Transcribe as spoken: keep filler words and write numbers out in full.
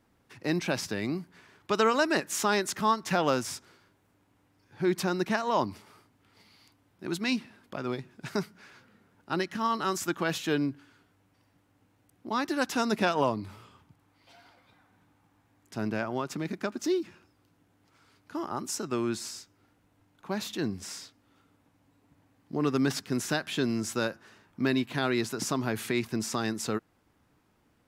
Interesting, but there are limits. Science can't tell us who turned the kettle on. It was me, by the way. And it can't answer the question, why did I turn the kettle on? Turned out I wanted to make a cup of tea. Can't answer those questions. One of the misconceptions that many carry is that somehow faith and science are